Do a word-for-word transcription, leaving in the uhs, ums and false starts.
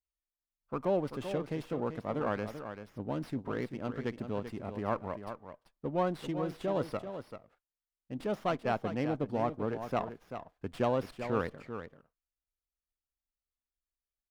Her goal was to showcase the work of other artists, the ones who braved the unpredictability of the art world, the ones she was jealous of. And just like that, the name of the blog wrote itself, The Jealous Curator.